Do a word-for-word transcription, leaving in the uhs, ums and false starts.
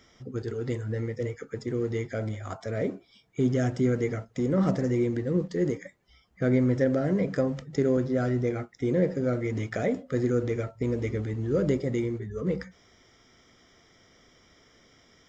උපතිරෝධය එනවා. දැන් මෙතන එක ප්‍රතිරෝධ එකගේ හතරයි. ඒ જાතියව දෙකක් තියෙනවා. හතර දෙකෙන් බෙදමු උත්තරේ දෙකයි. ඒ වගේම මෙතන බලන්න එකම ප්‍රතිරෝධ જાති දෙකක් තියෙනවා. එකකගේ දෙකයි. ප්‍රතිරෝධ දෙකක් තියෙන දෙක බෙදුවා. දෙක දෙකෙන් බෙදුවම එකයි.